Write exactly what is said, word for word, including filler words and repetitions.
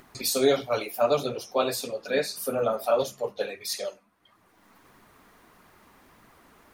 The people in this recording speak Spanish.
episodios realizados, de los cuales solo tres fueron lanzados por televisión.